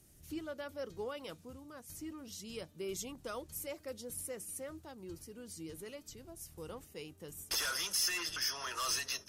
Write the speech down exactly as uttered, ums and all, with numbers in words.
Fila da vergonha por uma cirurgia. Desde então, cerca de sessenta mil cirurgias eletivas foram feitas. Dia vinte e seis de junho, nós editamos